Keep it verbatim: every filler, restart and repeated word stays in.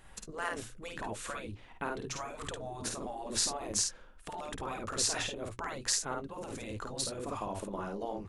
Length we got free and drove towards the Mall of Science, followed by a procession of brakes and other vehicles over half a mile long.